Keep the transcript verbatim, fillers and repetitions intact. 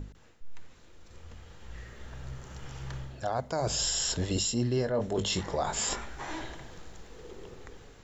атас веселей рабочий класс